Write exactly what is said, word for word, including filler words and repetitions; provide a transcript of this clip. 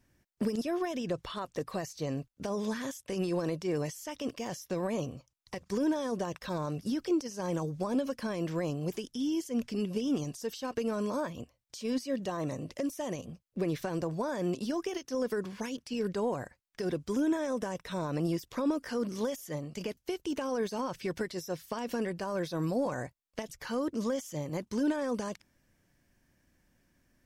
When you're ready to pop the question, the last thing you want to do is second-guess the ring. At Blue Nile dot com, you can design a one-of-a-kind ring with the ease and convenience of shopping online. Choose your diamond and setting. When you find the one, you'll get it delivered right to your door. Go to Blue Nile dot com and use promo code LISTEN to get fifty dollars off your purchase of five hundred dollars or more. That's code LISTEN at Blue Nile dot com.